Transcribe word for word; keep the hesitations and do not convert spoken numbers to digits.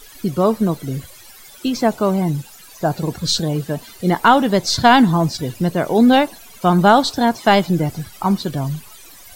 die bovenop ligt. Isa Cohen staat erop geschreven in een ouderwets schuin handschrift met daaronder Van Wouwstraat vijfendertig, Amsterdam.